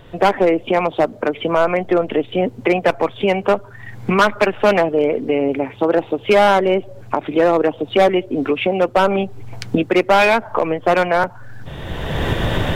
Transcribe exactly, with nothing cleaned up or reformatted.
porcentaje, decíamos aproximadamente un treinta por ciento más personas de, de las obras sociales, afiliadas a obras sociales, incluyendo PAMI y prepagas, comenzaron a